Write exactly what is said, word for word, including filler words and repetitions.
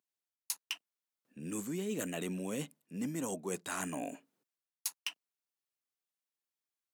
Nuthu ya igana rĩmwe nĩ mĩrongo ĩtano.